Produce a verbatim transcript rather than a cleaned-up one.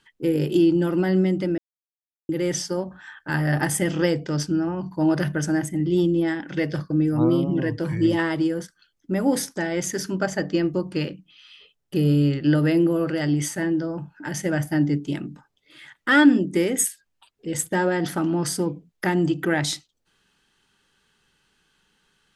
eh, y normalmente me ingreso a, a hacer retos, ¿no? Con otras personas en línea, retos conmigo mismo, Ah, ok. retos diarios. Me gusta, ese es un pasatiempo que, que lo vengo realizando hace bastante tiempo. Antes estaba el famoso Candy Crush.